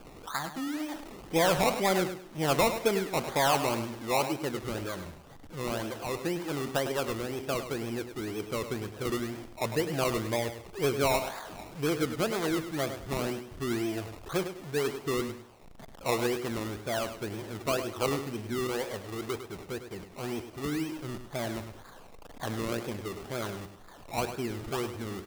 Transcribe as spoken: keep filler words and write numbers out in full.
Well, hotline is, you know, that's been a problem right before the pandemic. And I think when we take it as a manufacturing industry, it's something that's totally a bit more than most, is that there's a generation that's trying to push their goods away from manufacturing and try to close to the bureau of labor statistics. Only three in ten Americans or ten actually encourage their